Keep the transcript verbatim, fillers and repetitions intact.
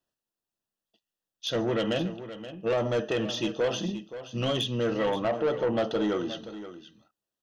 Segurament, la metempsicosi no és més raonable que el materialisme.